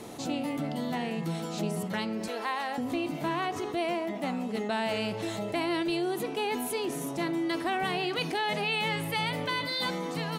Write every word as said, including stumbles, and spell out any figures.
She didn't lie. She sprang to her feet, far to bid them goodbye. Their music it ceased, and a cry we could hear said, "Man, look to